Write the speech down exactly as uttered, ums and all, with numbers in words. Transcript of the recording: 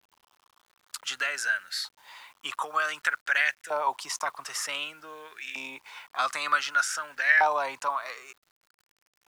de dez anos. E como ela interpreta o que está acontecendo, e ela tem a imaginação dela, então é,